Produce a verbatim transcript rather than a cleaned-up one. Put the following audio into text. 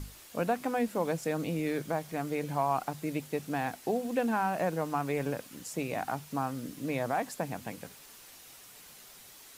Och där kan man ju fråga sig om E U verkligen vill ha att det är viktigt med orden här eller om man vill se att man mer verkstad helt enkelt.